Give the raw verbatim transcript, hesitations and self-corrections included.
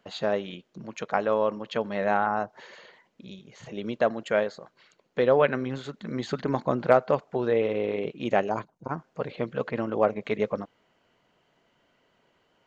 allá hay mucho calor, mucha humedad y se limita mucho a eso. Pero bueno, en mis, ult- mis últimos contratos pude ir a Alaska, por ejemplo, que era un lugar que quería conocer.